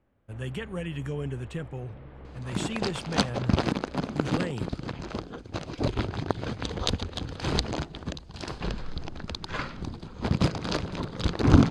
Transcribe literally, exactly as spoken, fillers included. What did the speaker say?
And they get ready to go into the temple, and they see this man who's lame.